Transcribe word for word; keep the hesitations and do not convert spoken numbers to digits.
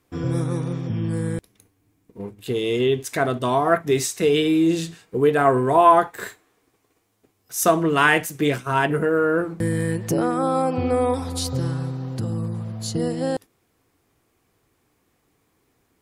Okay, it's kind of dark, the stage with a rock, some lights behind her.